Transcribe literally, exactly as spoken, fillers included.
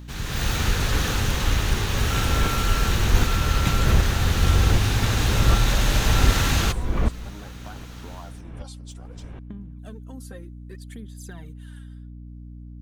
And also, it's true to say